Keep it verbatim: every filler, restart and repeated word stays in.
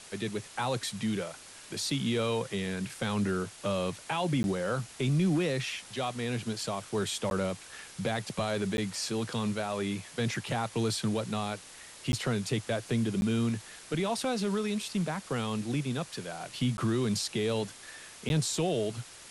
I did with Alex Duda, the C E O and founder of Albiware, a newish job management software startup backed by the big Silicon Valley venture capitalists and whatnot. He's trying to take that thing to the moon, but he also has a really interesting background leading up to that. He grew and scaled and sold